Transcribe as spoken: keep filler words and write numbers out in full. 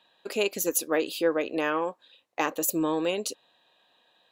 okay, because it's right here, right now, at this moment.